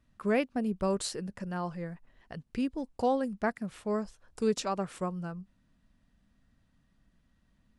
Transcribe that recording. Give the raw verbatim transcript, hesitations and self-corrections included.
Great many boats in the canal here, and people calling back and forth to each other from them.